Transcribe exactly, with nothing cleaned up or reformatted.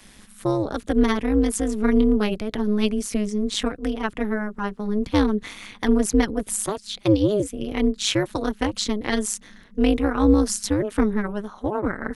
Full of the matter, Missus Vernon waited on Lady Susan shortly after her arrival in town, and was met with such an easy and cheerful affection as made her almost turn from her with horror.